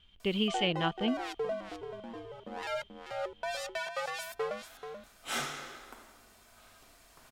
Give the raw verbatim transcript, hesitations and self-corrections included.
Did he say nothing?